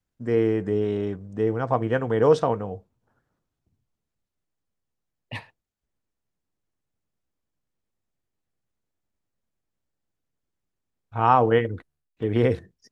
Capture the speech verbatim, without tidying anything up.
de, de, de una familia numerosa o no? Ah, bueno, qué bien.